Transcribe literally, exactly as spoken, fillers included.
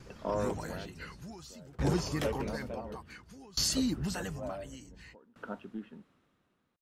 Oh, voyagez. Vous aussi, vous pouvez signer le contrat important. Vous aussi, vous allez vous marier. Contribution.